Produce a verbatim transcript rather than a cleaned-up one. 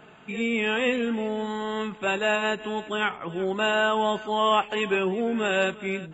علم فلا تطعهما وصاحبهما في